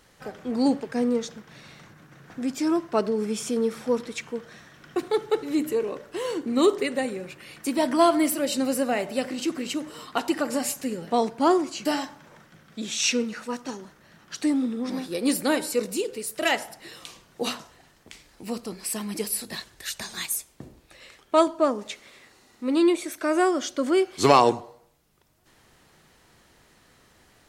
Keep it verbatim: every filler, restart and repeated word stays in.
Глупо, конечно. Ветерок подул в весенний в форточку. Ветерок. Ну, ты даешь. Тебя главное срочно вызывает. Я кричу, кричу, а ты как застыла. Пал Палыч? Да. Еще не хватало. Что ему нужно? Ой, я не знаю, сердитый, страсть. О, вот он сам идет сюда. Дождалась. Пал Палыч, мне Нюся сказала, что вы... Звал.